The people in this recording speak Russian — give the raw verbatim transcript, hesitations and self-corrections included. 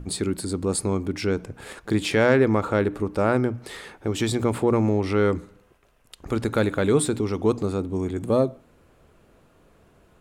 финансируется из областного бюджета. Кричали, махали прутами. Участникам форума уже протыкали колеса, это уже год назад было или два.